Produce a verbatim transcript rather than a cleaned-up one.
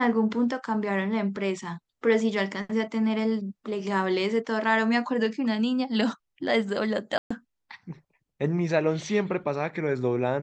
algún punto cambiaron la empresa, pero si yo alcancé a tener el plegable ese todo raro, me acuerdo que una niña lo, lo desdobló todo. En mi salón siempre pasaba que lo desdoblaban